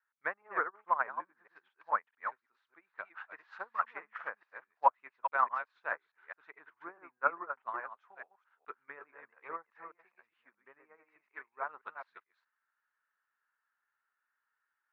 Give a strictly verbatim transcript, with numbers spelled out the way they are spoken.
Many a reply loses its point beyond the speaker. It is so much interest in what he is about to say that it is really no reply at all, but merely an irritating and humiliating irrelevancy.